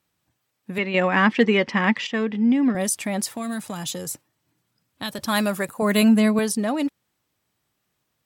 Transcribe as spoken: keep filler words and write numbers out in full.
Video after the attack showed numerous transformer flashes. At the time of recording, there was no information